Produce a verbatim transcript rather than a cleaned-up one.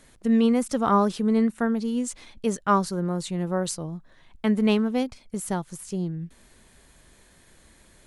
The meanest of all human infirmities is also the most universal, and the name of it is self-esteem.